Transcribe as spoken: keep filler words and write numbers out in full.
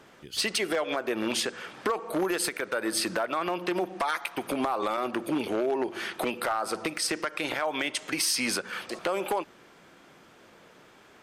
Se tiver alguma denúncia, procure a Secretaria de Cidade. Nós não temos pacto com malandro, com rolo, com casa. Tem que ser para quem realmente precisa. Então, encontre